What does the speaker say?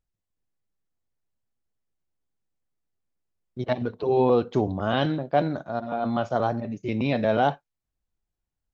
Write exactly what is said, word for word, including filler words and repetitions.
Iya betul, cuman kan eh, masalahnya di sini adalah